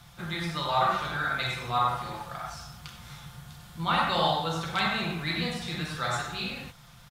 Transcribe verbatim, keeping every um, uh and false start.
produces a lot of sugar and makes a lot of fuel for us. My goal was to find the ingredients to this recipe